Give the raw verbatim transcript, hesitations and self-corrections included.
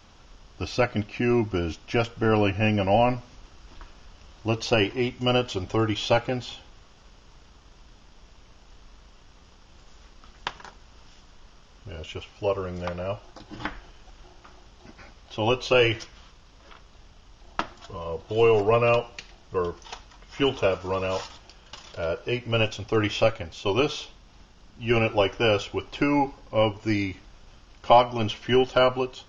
The second cube is just barely hanging on. Let's say eight minutes and thirty seconds. Yeah, it's just fluttering there now. So let's say uh, boil run out, or fuel tab run out at eight minutes and thirty seconds. So this unit like this with two of the Coghlan's fuel tablets